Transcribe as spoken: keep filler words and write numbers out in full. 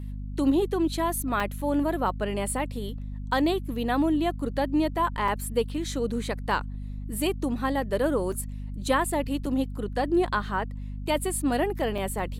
तुम्ही तुमच्या स्मार्टफोनवर वापरण्यासाठी अनेक विनामूल्य कृतज्ञता ॲप्स देखील शोधू शकता, जे तुम्हाला दररोज ज्यासाठी तुम्ही कृतज्ञ आहात त्याचे स्मरण करण्यासाठी